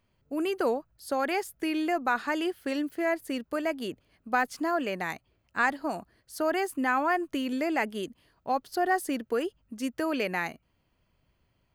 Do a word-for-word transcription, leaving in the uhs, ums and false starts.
ᱩᱱᱤ ᱫᱚ ᱥᱚᱨᱮᱥ ᱛᱤᱨᱞᱟᱹ ᱵᱟᱦᱟᱞᱤ ᱯᱷᱤᱞᱢᱯᱷᱮᱭᱟᱨ ᱥᱤᱨᱯᱟᱹ ᱞᱟᱹᱜᱤᱫ ᱵᱟᱪᱷᱱᱟᱣ ᱞᱮᱱᱟᱭ ᱟᱨᱦᱚᱸ ᱥᱚᱨᱮᱥ ᱱᱟᱣᱟᱱ ᱛᱤᱨᱞᱟᱹ ᱞᱟᱹᱜᱤᱫ ᱚᱯᱥᱚᱨᱟ ᱥᱤᱨᱯᱟᱹᱭ ᱡᱤᱛᱟᱹᱣ ᱞᱮᱱᱟᱭ ᱾